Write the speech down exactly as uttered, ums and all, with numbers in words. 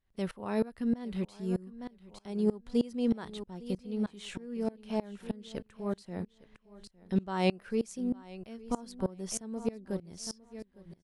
Therefore I recommend her to you, and you will please me much by continuing to shew your care and friendship towards her, and by increasing, if possible, the sum of your goodness.